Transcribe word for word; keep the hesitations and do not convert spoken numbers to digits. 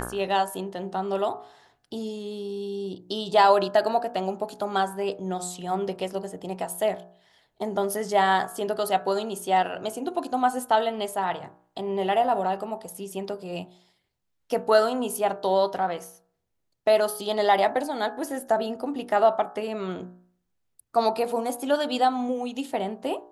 ciegas intentándolo. Y, y ya ahorita como que tengo un poquito más de noción de qué es lo que se tiene que hacer. Entonces ya siento que, o sea, puedo iniciar, me siento un poquito más estable en esa área. En el área laboral como que sí, siento que, que puedo iniciar todo otra vez. Pero sí, en el área personal pues está bien complicado. Aparte, mm, como que fue un estilo de vida muy diferente